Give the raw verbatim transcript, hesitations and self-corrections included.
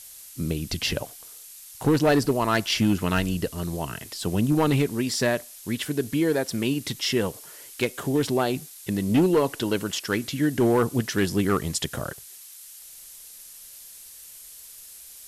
made to chill. Coors Light is the one I choose when I need to unwind. So when you want to hit reset, reach for the beer that's made to chill. Get Coors Light in the new look delivered straight to your door with Drizzly or Instacart.